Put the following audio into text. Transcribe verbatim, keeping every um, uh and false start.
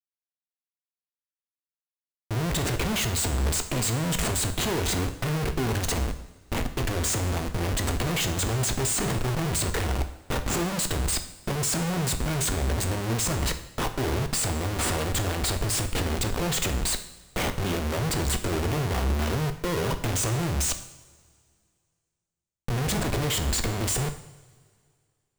Notification service is used for security and auditing. It will send out notifications when specific events occur. For instance, when someone's password has been reset, or someone failed to answer the security questions. The event is forwarded by mail or S M S. Notifications can be sent